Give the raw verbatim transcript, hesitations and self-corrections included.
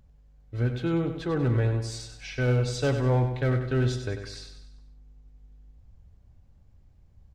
The two tournaments share several characteristics.